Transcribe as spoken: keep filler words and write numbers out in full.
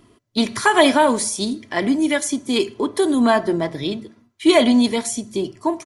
Il travaillera aussi à l'Université Autónoma de Madrid, puis à l'Université Complutense